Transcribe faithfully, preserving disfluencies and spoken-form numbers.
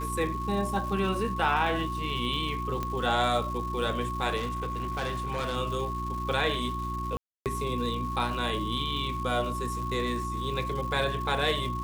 sempre tenho essa curiosidade de ir procurar, procurar meus parentes, porque eu tenho parente morando por aí. Eu não sei se em Parnaíba, não sei se em Teresina, que meu pai era de Paraíba.